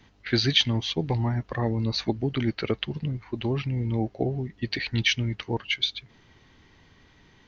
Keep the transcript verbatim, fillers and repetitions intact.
Фізична особа має право на свободу літературної, художньої, наукової і технічної творчості.